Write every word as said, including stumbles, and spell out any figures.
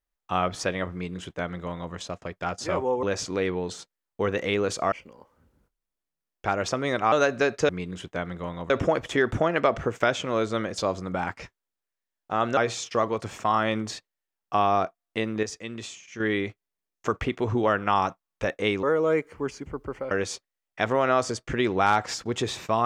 uh, setting up meetings with them and going over stuff like that. So yeah, well, list labels or the A-list arsenal pattern, something that I that, that to meetings with them and going over. Their point to your point about professionalism itself in the back. Um, I struggle to find uh in this industry for people who are not the A. We're like we're super professional. Everyone else is pretty lax, which is fine.